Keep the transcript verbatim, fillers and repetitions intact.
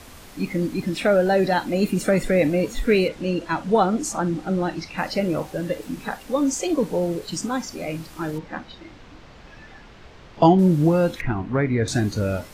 You can you can throw a load at me. If you throw three at me, three at me at once, I'm unlikely to catch any of them. But if you catch one single ball, which is nicely aimed, I will catch it. On word count, Radio Centre